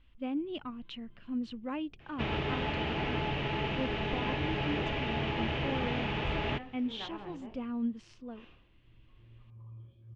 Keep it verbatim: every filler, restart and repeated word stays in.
Then the otter comes right up out of the pool with body and tail and four legs and shuffles down the slope.